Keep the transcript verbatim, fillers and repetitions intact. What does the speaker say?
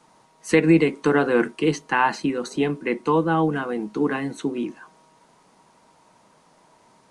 Ser directora de orquesta ha sido siempre toda una aventura en su vida.